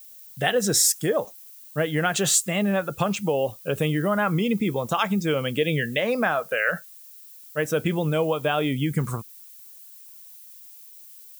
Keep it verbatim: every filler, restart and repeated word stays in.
that is a skill, right? You're not just standing at the punch bowl at a thing. You're going out meeting people and talking to them and getting your name out there, right? So that people know what value you can provide.